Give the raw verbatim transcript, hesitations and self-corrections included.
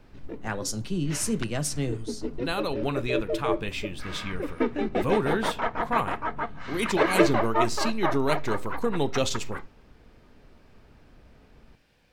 Allison Keyes, C B S News. Now to one of the other top issues this year for voters, crime. Rachel Eisenberg is Senior Director for Criminal Justice Work.